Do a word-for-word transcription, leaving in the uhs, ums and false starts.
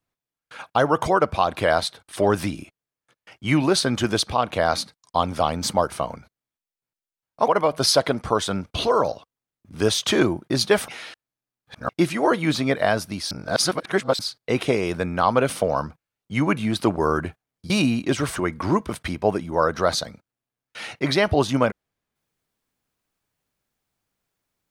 I record a podcast for thee. You listen to this podcast on thine smartphone. Oh, what about the second person plural? This too is different. If you are using it as the aka the nominative form, you would use the word ye is referring to a group of people that you are addressing. Examples you might